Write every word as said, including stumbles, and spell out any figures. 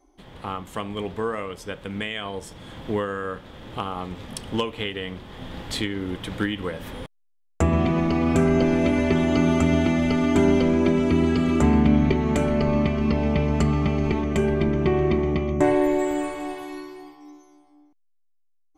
um, from little burrows that the males were um, locating to, to breed with.